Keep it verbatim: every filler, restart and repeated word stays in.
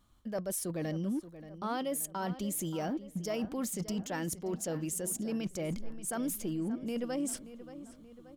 ಬಸ್ಸುಗಳನ್ನು ಆರ್ಎಸ್ಆರ್ಟಿಸಿಯ Jaipur city transport services limited ಸಂಸ್ಥೆಯು ನಿರ್ವಹಿಸುತ್ತದೆ.